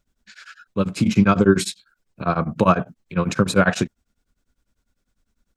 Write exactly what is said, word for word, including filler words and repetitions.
love teaching others. Uh, but, you know, in terms of actually